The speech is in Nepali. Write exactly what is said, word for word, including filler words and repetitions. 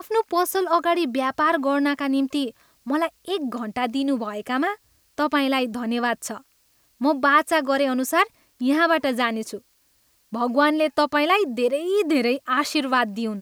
आफ्नो पसल अगाडि व्यापार गर्नाका निम्ति मलाई एक घन्टा दिनुभएकामा तपाईँलाई धन्यवाद छ। म बाचा गरेअनुसार यहाँबाट जानेछु। भगवान्ले तपाईँलाई धेरै धेरै आशीर्वाद दिउन्।